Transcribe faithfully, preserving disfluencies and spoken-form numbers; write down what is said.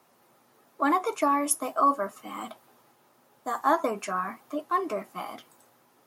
One of the jars they overfed, the other jar they underfed.